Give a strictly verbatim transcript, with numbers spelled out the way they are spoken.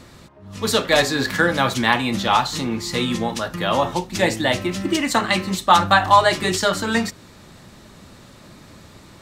What's up guys, this is Kurt and that was Maddie and Josh singing Say You Won't Let Go. I hope you guys liked it. If you did, it's on iTunes, Spotify, all that good stuff, so links